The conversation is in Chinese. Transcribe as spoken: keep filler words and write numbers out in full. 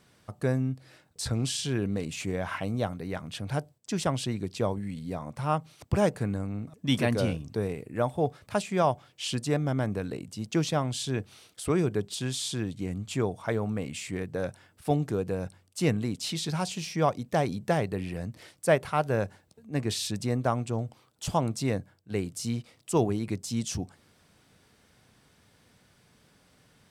跟城市美学涵养的养成，它就像是一个教育一样，它不太可能立竿见影，对，然后它需要时间慢慢的累积，就像是所有的知识研究还有美学的风格的建立，其实它是需要一代一代的人在他的那个时间当中创建累积作为一个基础。